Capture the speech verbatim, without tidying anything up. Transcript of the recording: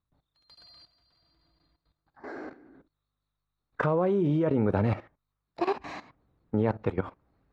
かわいいイヤリングだね。え？似合ってるよ。